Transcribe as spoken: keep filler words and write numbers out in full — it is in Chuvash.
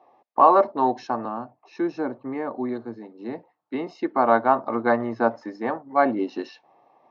Палӑртнӑ укҫана ҫу ҫӗртме уйӑхӗсенче пенсии паракан организацисем валеҫҫӗҫ.